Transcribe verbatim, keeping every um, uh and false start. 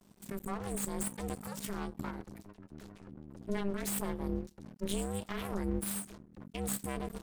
Performances in the Cultural Park. Number seven. Gili Islands. Instead of